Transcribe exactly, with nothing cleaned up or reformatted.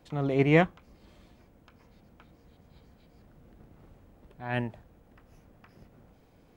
sectional area and